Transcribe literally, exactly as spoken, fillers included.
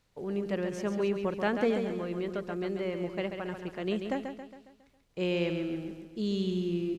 una intervención muy importante y desde el movimiento también de mujeres panafricanistas. Eh, y